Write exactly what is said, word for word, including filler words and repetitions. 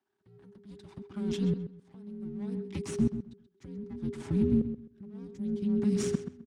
and the beautiful Persian, finding the right pixel to drink of it freely, and while drinking this,